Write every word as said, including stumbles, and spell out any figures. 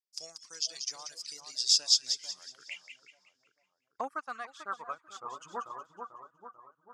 former President John F. Kennedy's assassination records. Over the next several episodes, we're